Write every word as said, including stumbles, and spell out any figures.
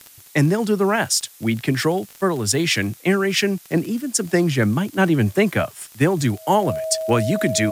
And they'll do the rest. Weed control, fertilization, aeration, and even some things you might not even think of. They'll do all of it, while you could do